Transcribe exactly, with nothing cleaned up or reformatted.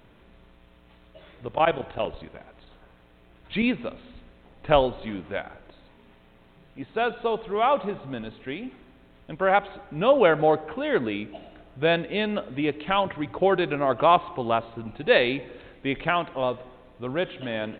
The Bible tells you that. Jesus tells you that. He says so throughout his ministry, and perhaps nowhere more clearly than in the account recorded in our gospel lesson today, the account of the rich man